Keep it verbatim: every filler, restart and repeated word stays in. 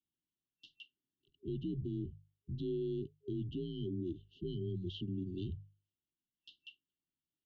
Ojúbọ jẹ́ ọjọ́ ààwẹ̀ fún àwọn Mùsùlùmí.